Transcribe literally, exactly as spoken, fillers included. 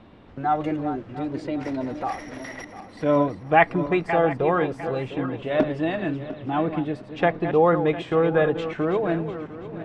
Now we're going to do the same thing on the top. So that completes our door installation. The jab is in, and now we can just check the door and make sure that it's true, and